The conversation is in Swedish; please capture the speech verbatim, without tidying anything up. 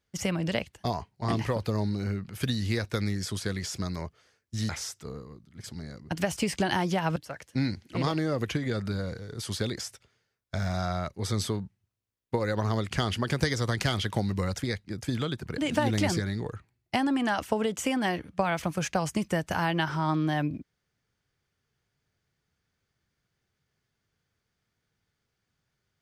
Det ser man ju direkt. Ja, och han Eller? pratar om hur friheten i socialismen och gäst och liksom är... Att Västtyskland är jävligt sagt. Mm. Ja, men han är ju övertygad eh, socialist. Eh, och sen så börjar man han väl kanske, man kan tänka sig att han kanske kommer börja tveka, tvivla lite på det, det hur länge serien går. En av mina favoritscener bara från första avsnittet är när han eh,